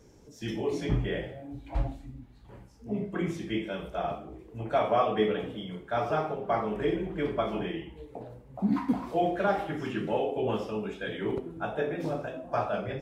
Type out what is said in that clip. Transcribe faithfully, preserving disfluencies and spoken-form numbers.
Se você quer um príncipe encantado, um cavalo bem branquinho, casar com um pagodeiro e ter um pagodeiro, ou craque de futebol com mansão no exterior, até mesmo apartamento